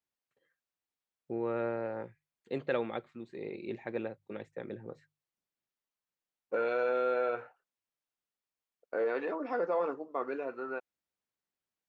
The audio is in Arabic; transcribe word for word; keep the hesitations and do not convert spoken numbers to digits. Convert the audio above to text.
وأنت لو معاك فلوس إيه إيه الحاجة اللي هتكون عايز تعملها مثلًا؟ آآ يعني أول حاجة طبعًا هاكون باعملها إن أنا